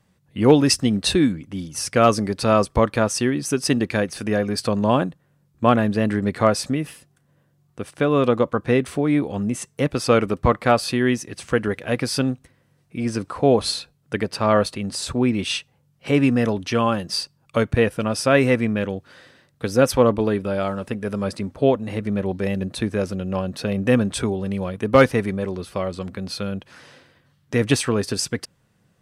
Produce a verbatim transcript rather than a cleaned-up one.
You're listening to the Scars and Guitars podcast series that syndicates for the A-List Online. My name's Andrew Mackay-Smith. The fellow that I got prepared for you on this episode of the podcast series, it's Fredrik Åkesson. He is, of course, the guitarist in Swedish heavy metal giants, Opeth. And I say heavy metal because that's what I believe they are, and I think they're the most important heavy metal band in two thousand nineteen. Them and Tool, anyway. They're both heavy metal as far as I'm concerned. They've just released a spectacular